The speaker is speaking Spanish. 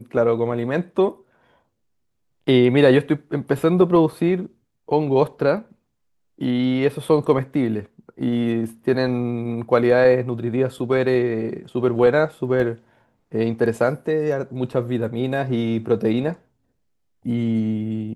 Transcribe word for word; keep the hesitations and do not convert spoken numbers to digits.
claro, como alimento. Y mira, yo estoy empezando a producir hongo ostra y esos son comestibles y tienen cualidades nutritivas súper eh, súper buenas, súper eh, interesantes, har- muchas vitaminas y proteínas.